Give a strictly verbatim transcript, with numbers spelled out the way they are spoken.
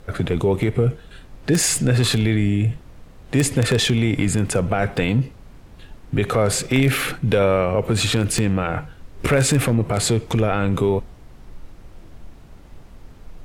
with the goalkeeper. This necessarily, this necessarily isn't a bad thing, because if the opposition team are pressing from a particular angle